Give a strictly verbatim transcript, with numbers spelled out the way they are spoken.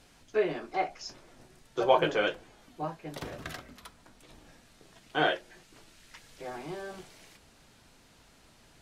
Bam, X. Just walk into it. Walk into it. Alright. Here I am.